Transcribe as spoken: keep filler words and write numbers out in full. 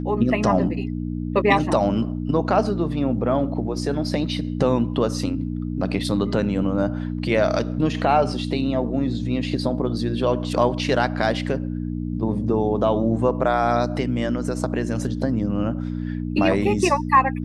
Ou não tem nada a Então, ver? Tô então, viajando. no caso do vinho branco, você não sente tanto assim na questão do tanino, né? Porque ah, nos casos tem alguns vinhos que são produzidos ao, ti- ao tirar a casca do, do- da uva para ter menos essa presença de tanino, né? E o que que é Mas um cara